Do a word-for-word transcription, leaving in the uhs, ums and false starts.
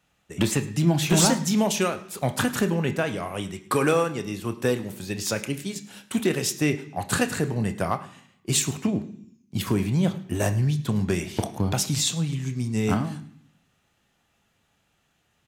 De cette dimension-là? De cette dimension-là, en très très bon état. Il y a, il y a des colonnes, il y a des autels où on faisait des sacrifices. Tout est resté en très très bon état. Et surtout, il faut y venir la nuit tombée. Pourquoi? Parce qu'ils sont illuminés. Hein?